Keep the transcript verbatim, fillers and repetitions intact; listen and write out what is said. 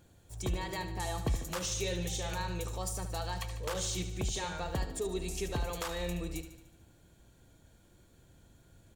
ندم پیام مشکل میشم. من میخواستم فقط باشی پیشم، فقط تو بودی که برام مهم بودی.